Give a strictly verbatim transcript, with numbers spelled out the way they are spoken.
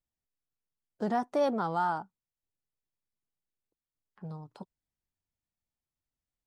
裏テーマは、あの、と、